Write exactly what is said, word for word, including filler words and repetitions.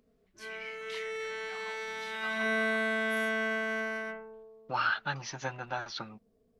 哇，那你是真的那种